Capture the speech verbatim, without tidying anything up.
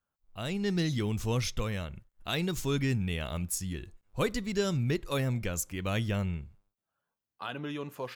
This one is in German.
Eine Million vor Steuern. Eine Folge näher am Ziel. Heute wieder mit eurem Gastgeber Jan. Eine Million vor